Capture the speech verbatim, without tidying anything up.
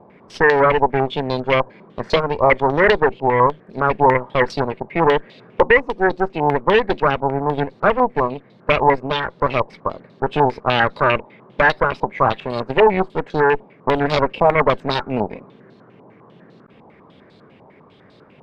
theoretical breach in Ninja, and some of the odds were a little bit poor, like we'll see on the computer, but basically it just did a very good job of removing everything that was not the hex bug, which is uh, called background subtraction. It's a very useful tool when you have a camera that's not moving.